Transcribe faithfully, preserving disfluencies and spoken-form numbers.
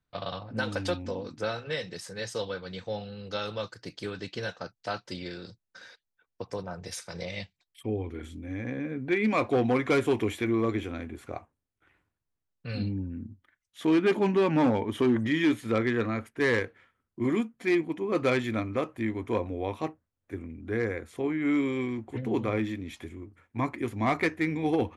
ああ、うなんかちょっとん。残念ですね。そう思えば日本がうまく適用できなかったっていうことなんですかね。そうですね。で、今こう盛り返そうとしてるわけじゃないですか。ううん。ん。それで今度はもうそういう技術だけじゃなくて、売るっていうことが大事なんだっていうことはもう分かってるんで、そういうことをうん。大事にしてる。マーケ、要するにマーケティングを